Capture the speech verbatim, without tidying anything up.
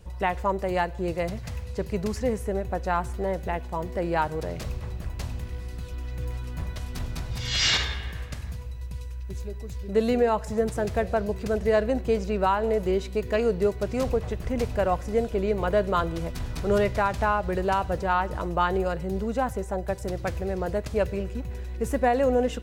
Platform तैयार किए गए हैं, जबकि दूसरे हिस्से में पचास नए प्लेटफॉर्म तैयार हो रहे हैं। दिल्ली में ऑक्सीजन संकट पर मुख्यमंत्री अरविंद केजरीवाल ने देश के कई उद्योगपतियों को चिट्ठी लिखकर ऑक्सीजन के लिए मदद मांगी है। उन्होंने टाटा, बिड़ला, बजाज, अंबानी और हिंदुजा से संकट से निपटने में मदद की अपील की। इससे पहले उन्होंने